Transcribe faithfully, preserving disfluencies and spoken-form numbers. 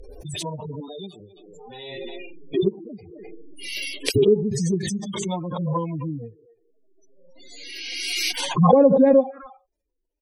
Agora eu quero